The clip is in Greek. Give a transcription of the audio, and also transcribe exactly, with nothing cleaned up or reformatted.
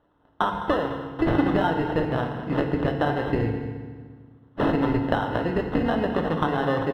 Αυτό τι σου βγάζει εσένα, είδε την κατάσταση. Δεν είναι καλά, δεν είναι τόσο χαλαρός.